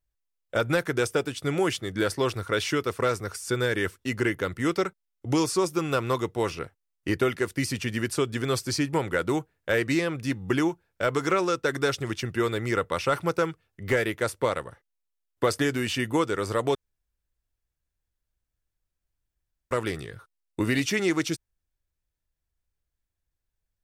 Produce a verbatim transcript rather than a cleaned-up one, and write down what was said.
Однако достаточно мощный для сложных расчетов разных сценариев игры компьютер был создан намного позже. И только в тысяча девятьсот девяносто седьмом году ай би эм Deep Blue обыграла тогдашнего чемпиона мира по шахматам Гарри Каспарова. В последующие годы разработка в направлениях увеличение вычислительных